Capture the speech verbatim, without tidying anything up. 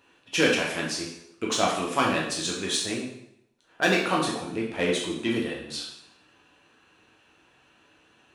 The church, I fancy, looks after the finances of this thing, and it consequently pays good dividends.